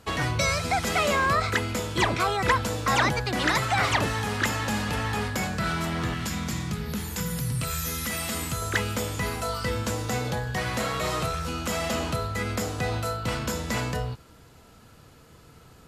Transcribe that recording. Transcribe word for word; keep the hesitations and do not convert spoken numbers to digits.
ときたよ。一回音合わせてみますか。